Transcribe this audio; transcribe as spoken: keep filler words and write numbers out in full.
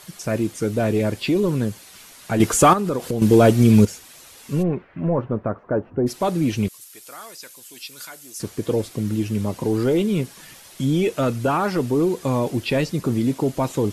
царицы Дарьи Арчиловны. Александр, он был одним из, ну, можно так сказать, что из подвижников Петра, во всяком случае, находился в Петровском ближнем окружении и даже был участником Великого посольства.